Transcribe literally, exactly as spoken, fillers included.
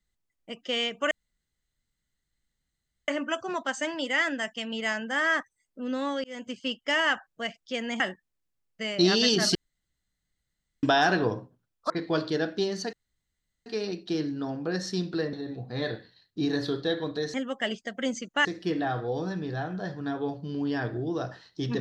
Eh, que, por ejemplo, como pasa en Miranda, que Miranda uno identifica pues quién es al- de, a Sí, pesar sin de... embargo, que cualquiera piensa que, que el nombre es simple de mujer y resulta que acontece el vocalista principal. que la voz de Miranda es una voz muy aguda y te